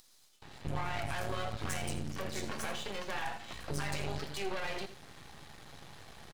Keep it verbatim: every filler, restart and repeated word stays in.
Why I love my sensory percussion is that I'm able to do what I do